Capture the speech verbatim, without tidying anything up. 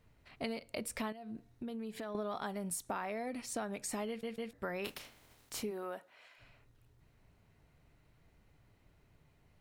And it, it's kind of made me feel a little uninspired. So I'm excited to break to